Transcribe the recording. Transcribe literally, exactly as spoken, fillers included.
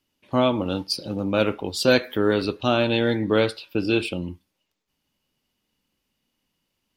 prominence in the medical sector as a pioneering breast physician.